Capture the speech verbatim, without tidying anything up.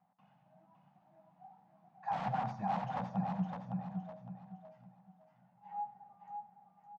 Karl aus der Hauptstadt von Ingolstadt von Ingolstadt von Ingolstadt.